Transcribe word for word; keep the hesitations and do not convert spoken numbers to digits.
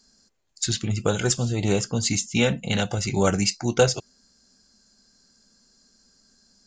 Sus principales responsabilidades consistían en apaciguar disputas o